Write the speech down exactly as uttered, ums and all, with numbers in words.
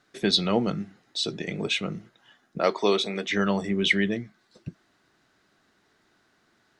"Life is an omen," said the Englishman, now closing the journal he was reading.